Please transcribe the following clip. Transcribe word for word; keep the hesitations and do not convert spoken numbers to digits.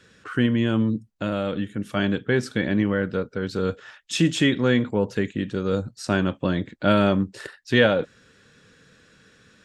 Premium. Uh, you can find it basically anywhere that there's a cheat sheet link will take you to the sign up link. Um, so yeah.